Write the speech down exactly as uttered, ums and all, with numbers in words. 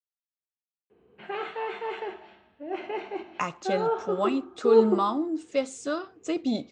à quel point tout le monde fait ça. Tu sais, puis